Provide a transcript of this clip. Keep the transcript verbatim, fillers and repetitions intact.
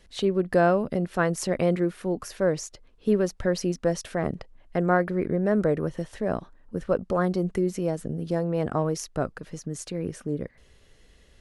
She would go and find Sir Andrew Ffoulkes first. He was Percy's best friend, and Marguerite remembered with a thrill with what blind enthusiasm the young man always spoke of his mysterious leader.